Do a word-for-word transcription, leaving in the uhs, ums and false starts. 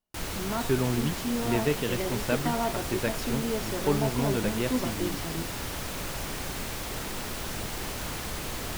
Selon lui, l'évêque est responsable, par ses actions, du prolongement de la guerre civile.